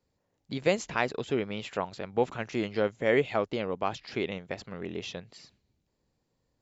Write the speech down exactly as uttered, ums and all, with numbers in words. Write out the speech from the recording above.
Defence ties also remain strong and both countries enjoy very healthy and robust trade and investment relations